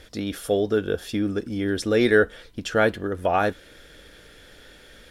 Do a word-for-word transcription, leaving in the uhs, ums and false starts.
He folded a few years later. He tried to revive